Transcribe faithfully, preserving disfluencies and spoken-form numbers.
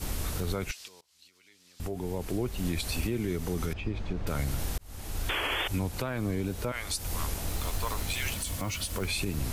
сказать, что явление Бога во плоти есть велие, благочестие, тайна. Но тайна или таинство, которым зиждется наше спасение,